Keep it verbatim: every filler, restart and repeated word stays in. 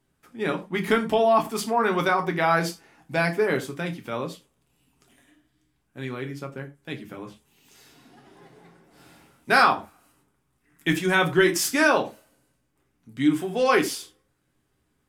you know, we couldn't pull off this morning without the guys back there. So thank you, fellas. Any ladies up there? Thank you, fellas. Now, if you have great skill, beautiful voice,